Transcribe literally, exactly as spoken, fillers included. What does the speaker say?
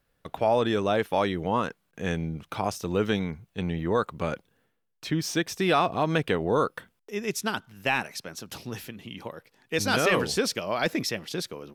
a quality of life all you want and cost of living in New York, but two hundred sixty dollars, I'll, I'll make it work. It, it's not that expensive to live in New York. It's not no. San Francisco. I think San Francisco is